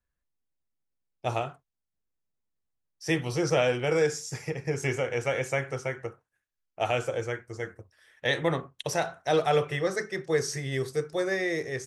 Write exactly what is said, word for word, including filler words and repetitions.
Ajá. Sí, pues sí, o sea, el verde es... Sí, esa- esa- exacto, exacto. Ajá, esa- exacto, exacto. Eh, bueno, o sea, a, lo a lo que iba es de que, pues, si usted puede